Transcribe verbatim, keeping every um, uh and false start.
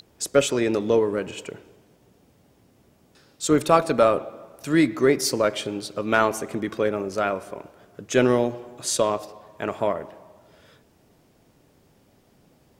especially in the lower register. So we've talked about three great selections of mounts that can be played on the xylophone: a general, a soft, and a hard.